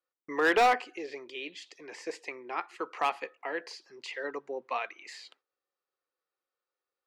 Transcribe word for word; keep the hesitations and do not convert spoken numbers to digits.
Murdoch is engaged in assisting not-for-profit arts and charitable bodies.